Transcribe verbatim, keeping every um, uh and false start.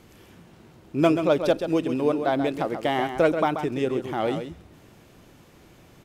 nâng lời chất mua chấm nuôn đại miền thảo về ca trâu ban thiền nia rồi hỏi